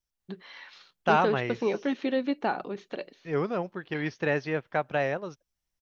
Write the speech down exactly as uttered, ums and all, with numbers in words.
Tá, Então, tipo assim, eu mas prefiro evitar o estresse. eu não, porque o estresse ia ficar pra elas.